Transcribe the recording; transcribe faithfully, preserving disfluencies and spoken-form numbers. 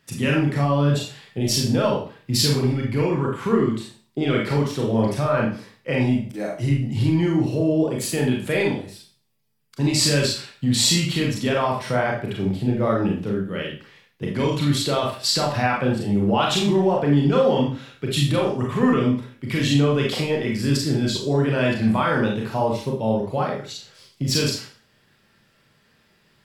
to get him to college? And he said, no. He said when he would go to recruit, you know, he coached a long time, and he yeah. he he knew whole extended families. And he says, you see kids get off track between kindergarten and third grade. They go through stuff, stuff happens, and you watch them grow up, and you know them, but you don't recruit them because you know they can't exist in this organized environment that college football requires. He says,